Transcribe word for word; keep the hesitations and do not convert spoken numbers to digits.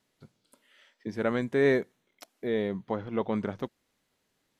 Sinceramente, eh, pues lo contrasto.